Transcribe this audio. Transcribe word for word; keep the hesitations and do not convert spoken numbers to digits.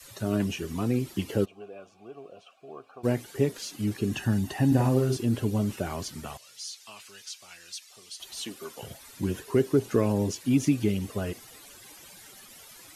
times your money, because with as little as four correct picks, you can turn ten dollars into one thousand dollars. Offer expires post-Super Bowl. With quick withdrawals, easy gameplay,